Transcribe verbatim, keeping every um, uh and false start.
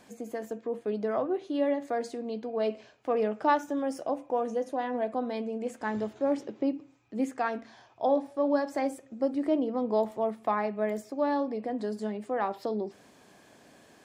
This is a proofreader over here. At first you need to wait for your customers, of course. That's why I'm recommending this kind of people this kind of uh, websites, but you can even go for Fiverr as well. You can just join for absolute